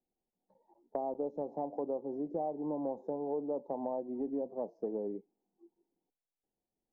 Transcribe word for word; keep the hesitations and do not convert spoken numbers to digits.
فرداش از هم خداحافظی کردیم و محسن قول داد تا ماه دیگه بیاد خواستگاری.